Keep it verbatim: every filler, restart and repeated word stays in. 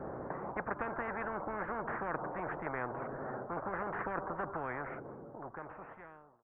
E, portanto, tem havido um conjunto forte de investimentos, um conjunto forte de apoios no campo social.